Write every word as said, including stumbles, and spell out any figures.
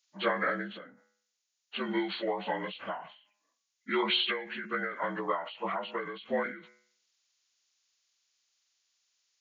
done anything to move forth on this path. You're still keeping it under wraps. Perhaps by this point you've